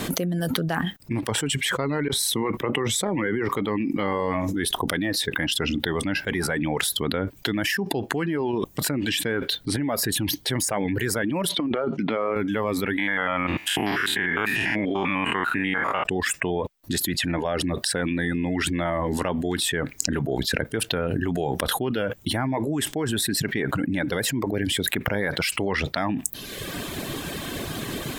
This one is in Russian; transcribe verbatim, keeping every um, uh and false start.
вот именно туда. Ну, по сути, психоанализ вот про то же самое. Я вижу, когда он... Э, есть такое понятие, конечно же, ты его знаешь, резонерство, да? Ты нащупал, понял, пациент начинает заниматься этим тем самым резонерством, да, для, для вас, дорогие слушатели, то, что действительно важно, ценно и нужно в работе любого терапевта, любого подхода. Я могу использовать терапию. Я говорю, нет, давайте мы поговорим все-таки про это. Что же там...